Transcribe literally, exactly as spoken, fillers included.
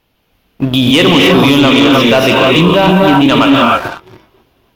Guillermo estudió en la Universidad de Gotinga y en Dinamarca.